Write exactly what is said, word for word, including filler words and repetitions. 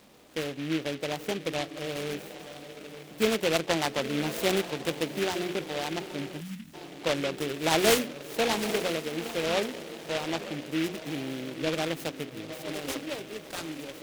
eh, mi reiteración, pero eh, tiene que ver con la coordinación y con que efectivamente podamos cumplir con lo que la ley, solamente con lo que dice hoy, podamos cumplir y lograr los objetivos. En el sentido de qué cambios